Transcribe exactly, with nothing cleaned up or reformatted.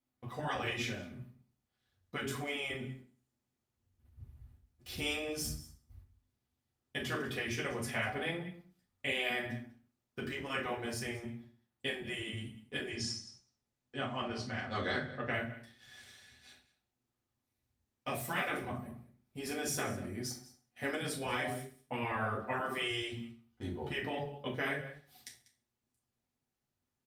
a correlation between King's interpretation of what's happening and the people that go missing in the in these you know, on this map. Okay. Okay. A friend of mine, he's in his seventies. Him and his wife are R V people. People, okay.